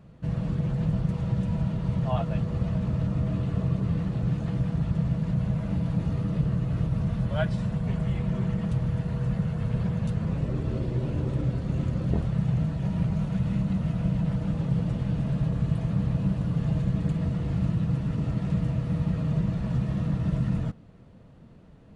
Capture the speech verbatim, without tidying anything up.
Oh, thank you. Well, that's